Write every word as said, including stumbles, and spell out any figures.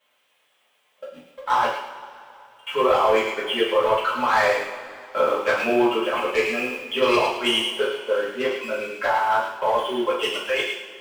អាចធ្វើឲ្យប្រជាពលរដ្ឋខ្មែរទាំងមូលទូទាំងប្រទេសនឹងយល់អំពីទស្សនវិជ្ជានិងការតស៊ូប្រជាធិបតេយ្យ